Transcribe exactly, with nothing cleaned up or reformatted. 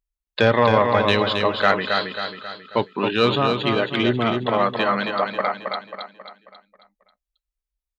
Terra de relleus calcaris, poc plujosa i de clima relativament temperat.